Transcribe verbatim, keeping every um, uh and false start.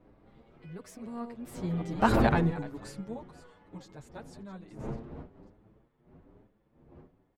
In Luxemburg ziehen die Bachvereinigung Luxemburg und das Nationale Institut